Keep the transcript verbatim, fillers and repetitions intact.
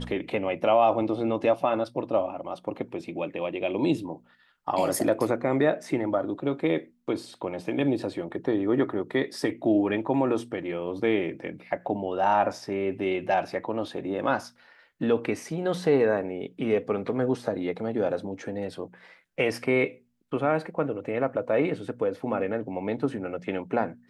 que, que no hay trabajo, entonces no te afanas por trabajar más porque pues igual te va a llegar lo mismo. Ahora sí la Exacto. cosa cambia, sin embargo creo que pues con esta indemnización que te digo, yo creo que se cubren como los periodos de, de, de acomodarse, de darse a conocer y demás. Lo que sí no sé, Dani, y de pronto me gustaría que me ayudaras mucho en eso, es que tú sabes que cuando uno tiene la plata ahí, eso se puede esfumar en algún momento si uno no tiene un plan.